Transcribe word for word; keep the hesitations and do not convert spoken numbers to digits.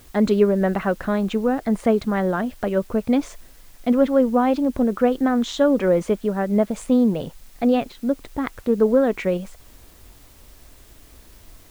And do you remember how kind you were, and saved my life by your quickness, and went away riding upon a great man's shoulder as if you had never seen me, and yet looked back through the willow trees?